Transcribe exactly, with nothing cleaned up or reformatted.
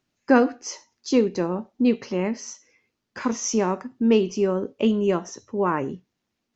Gowt, jiwdo, niwclews, corsiog, meidiwl, einioes, pwâu.